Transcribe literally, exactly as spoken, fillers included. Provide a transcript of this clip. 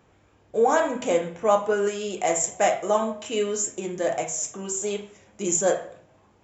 one can probably expect long queues in the exclusive dessert